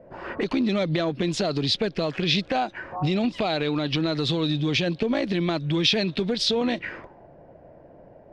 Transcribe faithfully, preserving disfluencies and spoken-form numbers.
E quindi noi abbiamo pensato, rispetto ad altre città, di non fare una giornata solo di duecento metri, ma duecento persone